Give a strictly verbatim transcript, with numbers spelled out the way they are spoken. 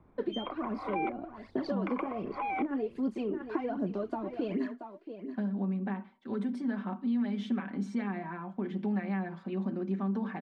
就比较怕水了，但是我就在那里附近拍了很多照片。嗯，我明白，我就记得好，因为是马来西亚呀，或者是东南亚有很多地方都还